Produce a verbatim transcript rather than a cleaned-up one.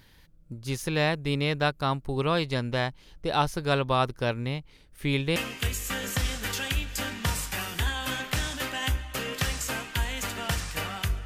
जिसलै दिनै दा कम्म पूरा होई जंदा ऐ ते अस गल्ल-बात करने, फील्डें